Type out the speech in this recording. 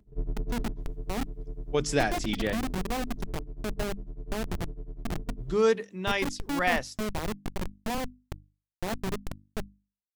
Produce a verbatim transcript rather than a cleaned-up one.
What's that, T J? Good night's rest.